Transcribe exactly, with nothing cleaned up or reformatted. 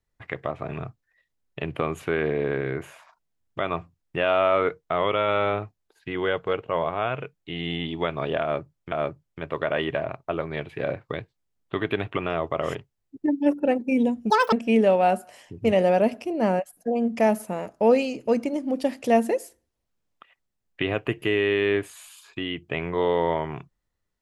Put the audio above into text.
que pasan, ¿no? Entonces, bueno, ya ahora sí voy a poder trabajar y bueno, ya la- me tocará ir a, a la universidad después. ¿Tú qué tienes planeado para hoy? Ya vas tranquilo, tranquilo vas. Ujú. Mira, la verdad es que nada, estoy en casa. Hoy, hoy tienes muchas clases. Fíjate que sí tengo.